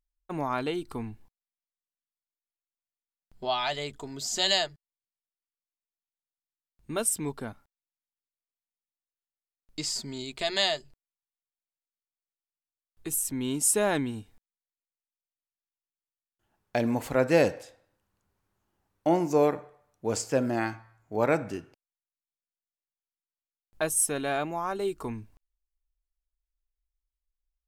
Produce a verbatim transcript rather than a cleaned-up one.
السلام عليكم. وعليكم السلام. ما اسمك؟ اسمي كمال. اسمي سامي. المفردات. انظر واستمع وردد. السلام عليكم.